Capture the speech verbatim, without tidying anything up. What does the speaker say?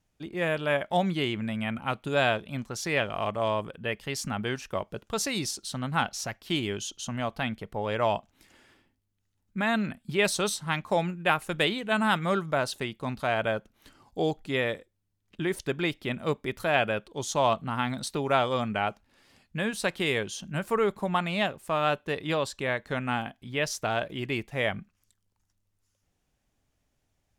eller omgivningen att du är intresserad av det kristna budskapet, precis som den här Zacchaeus som jag tänker på idag. Men Jesus, han kom där förbi den här mullbärsfikonträdet och eh, lyfte blicken upp i trädet och sa när han stod där under att nu Zacchaeus, nu får du komma ner för att eh, jag ska kunna gästa i ditt hem.